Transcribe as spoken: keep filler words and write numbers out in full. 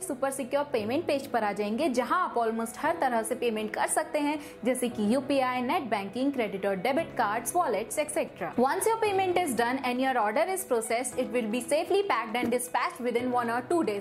Super secure payment page पर आ जाएंगे, जहां आप ऑलमोस्ट हर तरह से पेमेंट कर सकते हैं, जैसे कि यूपीआई, नेट बैंकिंग, क्रेडिट और debit cards, wallets etcetera. Once your payment is done and your order is processed, it will be safely packed and dispatched within one or two days.